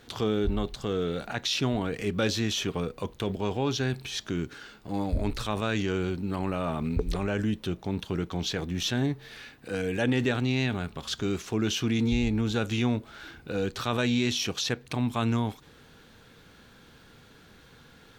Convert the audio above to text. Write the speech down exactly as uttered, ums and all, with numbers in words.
Notre, notre action est basée sur Octobre Rose, hein, puisque on, on travaille dans la, dans la lutte contre le cancer du sein. Euh, l'année dernière, parce qu'il faut le souligner, nous avions euh, travaillé sur Septembre à Nord.